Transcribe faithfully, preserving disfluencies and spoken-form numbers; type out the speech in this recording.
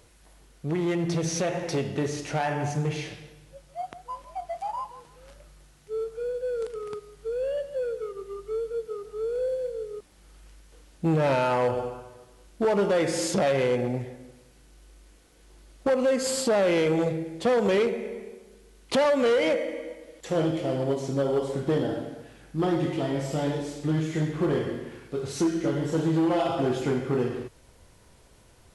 We intercepted this transmission. Now, what are they saying? What are they saying? Tell me. Tell me! Tony Clanger wants to know what's for dinner. Major Clanger's saying it's blue string pudding, but the soup dragon says he's all out of blue string pudding.